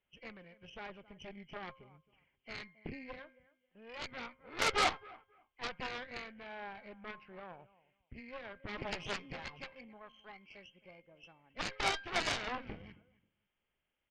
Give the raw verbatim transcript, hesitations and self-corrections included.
It's imminent. The sides will continue talking. And Pierre Lebrun out there in uh, in Montreal. Pierre probably has significantly more French as the day goes on.